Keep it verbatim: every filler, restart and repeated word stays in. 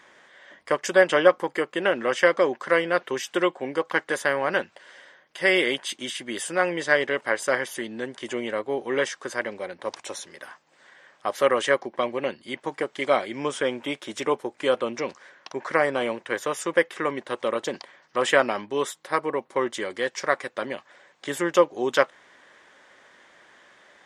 격추된 전략폭격기는 러시아가 우크라이나 도시들을 공격할 때 사용하는 케이 에이치 이십이 순항미사일을 발사할 수 있는 기종이라고 올레슈크 사령관은 덧붙였습니다. 앞서 러시아 국방부는 이 폭격기가 임무 수행 뒤 기지로 복귀하던 중 우크라이나 영토에서 수백 킬로미터 떨어진 러시아 남부 스타브로폴 지역에 추락했다며 기술적 오작